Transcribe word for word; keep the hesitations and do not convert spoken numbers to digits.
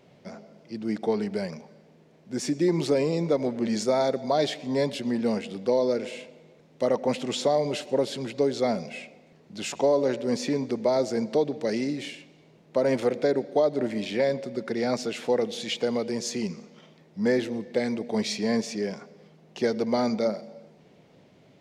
e do Icolibengo. Decidimos ainda mobilizar mais quinhentos milhões de dólares para a construção nos próximos dois anos de escolas do ensino de base em todo o país para inverter o quadro vigente de crianças fora do sistema de ensino, mesmo tendo consciência que a demanda